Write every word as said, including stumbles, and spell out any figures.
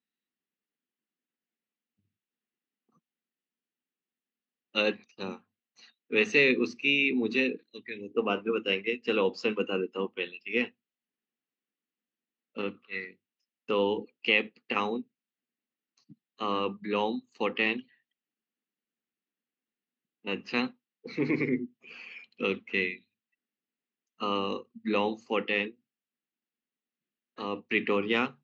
अच्छा। वैसे उसकी मुझे ओके वो तो बाद में बताएँगे। चलो ऑप्शन बता देता हूँ पहले, ठीक है? ओके। तो केप टाउन, अ, ब्लॉमफ़ोटेन। अच्छा। ओके। अ, ब्लॉमफ़ोटेन, अ, प्रिटोरिया,